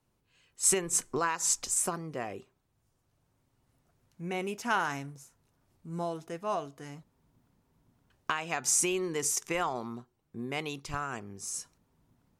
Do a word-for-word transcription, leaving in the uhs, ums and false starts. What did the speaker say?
since last Sunday. Many times, molte volte. I have seen this film many times.